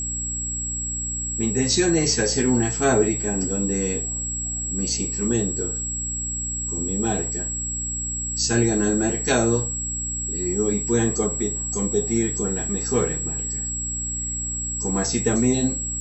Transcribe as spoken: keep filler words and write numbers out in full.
Mi intención es hacer una fábrica en donde mis instrumentos, con mi marca, salgan al mercado, le digo, y puedan competir con las mejores marcas. Como así también